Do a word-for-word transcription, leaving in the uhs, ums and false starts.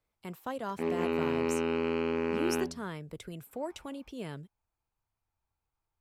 and fight off bad vibes. Use the time between four twenty p m